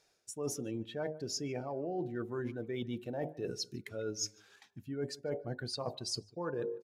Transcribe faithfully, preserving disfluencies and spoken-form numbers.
listening, check to see how old your version of A D Connect is, because if you expect Microsoft to support it